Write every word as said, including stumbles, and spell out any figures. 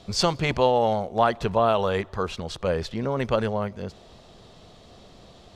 And some people like to violate personal space. Do you know anybody like this?